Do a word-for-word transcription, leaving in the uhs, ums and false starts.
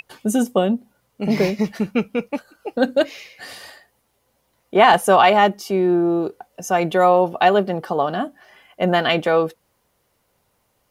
This is fun. Okay. Yeah, so I had to, so I drove, I lived in Kelowna, and then I drove